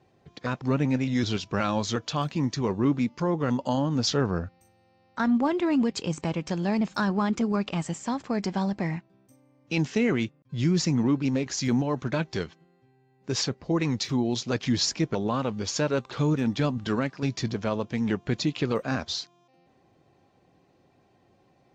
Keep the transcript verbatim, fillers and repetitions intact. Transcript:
App running in a user's browser talking to a Ruby program on the server. I'm wondering which is better to learn if I want to work as a software developer. In theory, using Ruby makes you more productive. The supporting tools let you skip a lot of the setup code and jump directly to developing your particular apps.